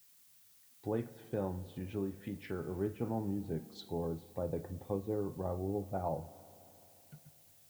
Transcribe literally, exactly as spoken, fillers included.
Blake's films usually feature original music scores by the composer Raoul Wal.